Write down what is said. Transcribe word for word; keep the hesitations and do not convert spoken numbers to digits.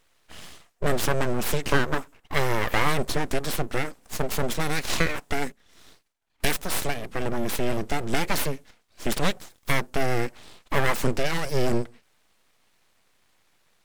Men som min musik kommer, og vejen til det, det så bliver, som, som slet ikke har det efterslæb, eller man kan sige, eller det legacy, synes du ikke, at, øh, at være funderet i en